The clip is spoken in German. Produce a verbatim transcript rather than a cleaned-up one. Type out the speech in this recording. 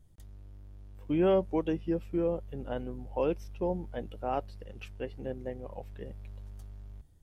Früher wurde hierfür in einem Holzturm ein Draht der entsprechenden Länge aufgehängt.